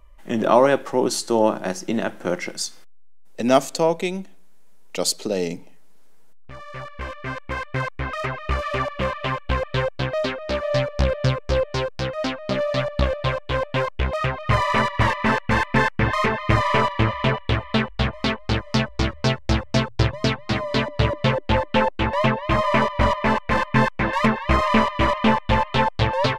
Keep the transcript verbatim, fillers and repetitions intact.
in the Aria Pro store as in-app purchase. Enough talking, just playing.